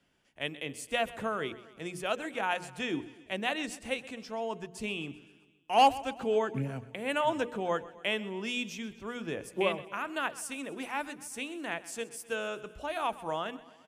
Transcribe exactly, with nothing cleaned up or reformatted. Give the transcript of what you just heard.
and, and Steph Curry and these other guys do, and that is take control of the team off the court yeah. and on the court and lead you through this. Well, and I'm not seeing it. We haven't seen that since the, the playoff run.